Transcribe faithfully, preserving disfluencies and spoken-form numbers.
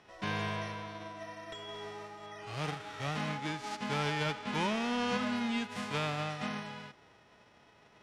Архангельская конница